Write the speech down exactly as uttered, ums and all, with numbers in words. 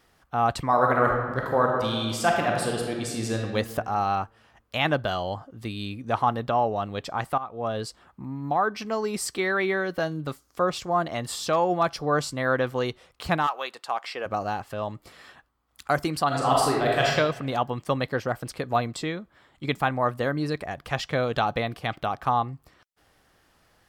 Uh, tomorrow we're going to record the second episode of Spooky Season with uh, Annabelle, the, the haunted doll one, which I thought was marginally scarier than the first one and so much worse narratively. Cannot wait to talk shit about that film. Our theme song is Obsolete by Keshko from the album Filmmakers Reference Kit Volume two. You can find more of their music at keshko dot bandcamp dot com.